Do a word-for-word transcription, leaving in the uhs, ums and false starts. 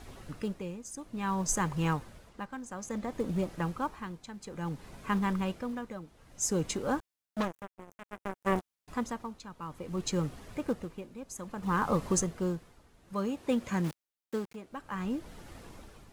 kinh tế giúp nhau giảm nghèo. Bà con giáo dân đã tự nguyện đóng góp hàng trăm triệu đồng, hàng ngàn ngày công lao động, sửa chữa, tham gia phong trào bảo vệ môi trường, tích cực thực hiện nếp sống văn hóa ở khu dân cư với tinh thần từ thiện bác ái.